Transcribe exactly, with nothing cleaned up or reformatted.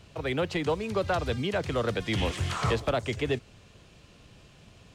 Tarde y noche y domingo tarde, mira que lo repetimos. Es para que quede